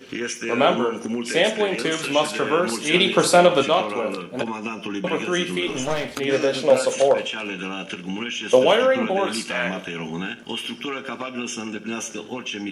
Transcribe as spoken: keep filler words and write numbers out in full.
Remember, sampling tubes must traverse eighty percent of the ductwork and over three feet in length need additional support. The wiring board stack